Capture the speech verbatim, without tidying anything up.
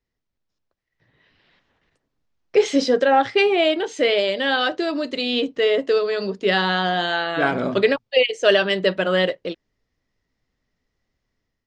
qué sé yo, trabajé, no sé, no, estuve muy triste, estuve muy angustiada, porque Claro. no fue solamente perder el